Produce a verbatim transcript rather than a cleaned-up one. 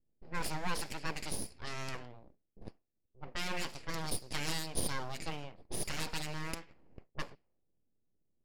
was a reason for them because um, the bandwidth was dying, so we couldn't Skype anymore.